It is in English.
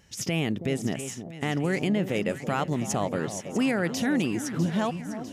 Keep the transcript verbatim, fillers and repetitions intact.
stand business, and we're innovative problem solvers. We are attorneys who help